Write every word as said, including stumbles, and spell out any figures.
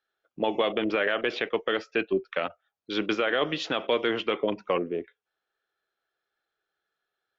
Mogłabym zarabiać jako prostytutka, żeby zarobić na podróż dokądkolwiek.